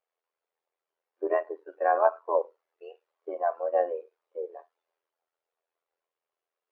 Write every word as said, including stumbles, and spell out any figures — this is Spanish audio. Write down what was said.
Durante su trabajo, Biff se enamora de Stella.